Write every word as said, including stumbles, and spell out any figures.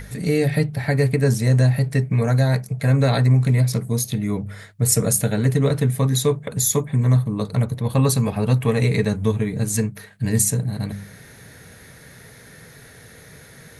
في ايه حتة حاجة كده زيادة، حتة مراجعة، الكلام ده عادي ممكن يحصل في وسط اليوم. بس ابقى استغليت الوقت الفاضي صبح الصبح ان انا اخلص. انا كنت بخلص المحاضرات والاقي ايه ده، الظهر بيأذن، انا لسه انا